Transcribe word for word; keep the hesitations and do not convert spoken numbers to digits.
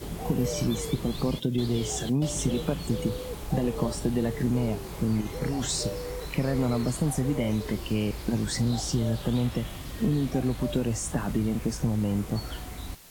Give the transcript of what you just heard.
come silistico al porto di Odessa, missili partiti dalle coste della Crimea, quindi russi, che rendono abbastanza evidente che la Russia non sia esattamente un interlocutore stabile in questo momento.